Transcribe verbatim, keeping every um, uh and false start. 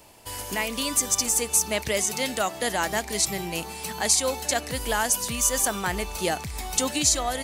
उन्नीस सौ छियासठ में प्रेसिडेंट डॉक्टर राधाकृष्णन ने अशोक चक्र क्लास थ्री से सम्मानित किया, जो कि शौर्य